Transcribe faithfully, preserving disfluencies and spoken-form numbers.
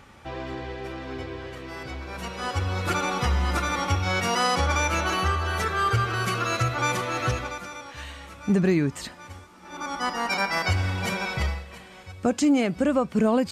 Dobro jutro. Počinje prvo proleće